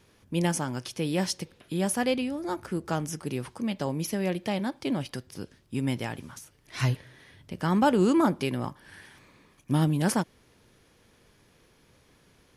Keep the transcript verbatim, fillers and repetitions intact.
皆さんが来て癒して癒されるような空間づくりを含めたお店をやりたいなっていうのは一つ夢であります、はい、で頑張るウーマンっていうのはまあ皆さん